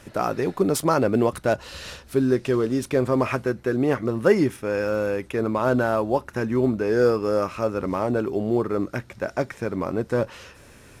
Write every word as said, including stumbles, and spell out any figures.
تاع هذا. وكنا سمعنا من وقتها في الكواليس كان فما حتى التلميح من ضيف كان معنا وقتها، اليوم داير حاضر معنا، الامور مأكده اكثر معناتها